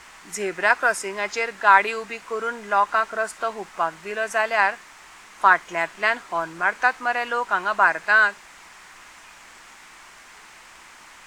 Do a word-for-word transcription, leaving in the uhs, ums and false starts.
Zebra क्रॉसिंगाचेर गाडी उबी करून लोकांक रस्तो हुंपपाक दिलो जाल्यार फाटल्यांतल्यान हॉर्न मारतात मरे लोक हांगा भारतांत.